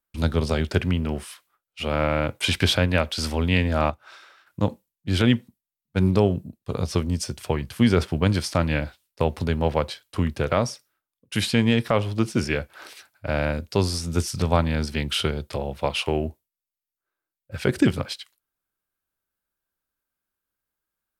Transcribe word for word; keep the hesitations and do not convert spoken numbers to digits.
różnego rodzaju terminów, że przyspieszenia czy zwolnienia. No, jeżeli będą pracownicy twoi, twój zespół będzie w stanie to podejmować tu i teraz, oczywiście nie każdą decyzję, to zdecydowanie zwiększy to waszą efektywność.